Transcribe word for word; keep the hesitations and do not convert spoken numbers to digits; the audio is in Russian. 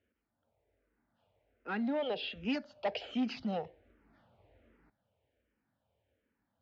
алена швец токсичная